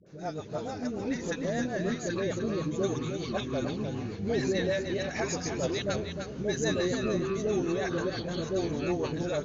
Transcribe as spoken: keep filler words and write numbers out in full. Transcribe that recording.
ليس ليس ليس بدونه ما زال يتحسس بطريقة ما زال يدور